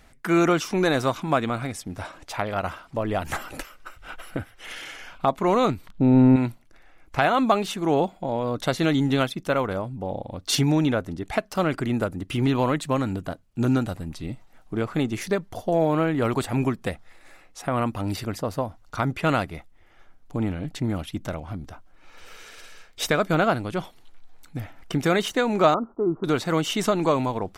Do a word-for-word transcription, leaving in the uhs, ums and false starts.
댓글을 흉내내서 한마디만 하겠습니다. 잘 가라. 멀리 안 나간다. 앞으로는 음, 다양한 방식으로 어, 자신을 인증할 수 있다라고 그래요. 뭐 지문이라든지 패턴을 그린다든지 비밀번호를 집어넣는다, 넣는다든지 우리가 흔히 이제 휴대폰을 열고 잠글 때 사용하는 방식을 써서 간편하게 본인을 증명할 수 있다라고 합니다. 시대가 변해가는 거죠. 네, 김태원의 시대음감, 시대 이슈들 새로운 시선과 음악으로